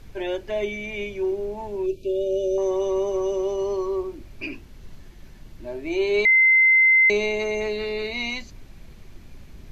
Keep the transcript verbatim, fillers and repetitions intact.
હૃદયયુત નવી